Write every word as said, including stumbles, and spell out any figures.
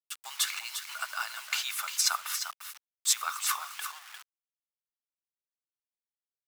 und lehnten an einem Kiefernzapf. Sie waren Freunde.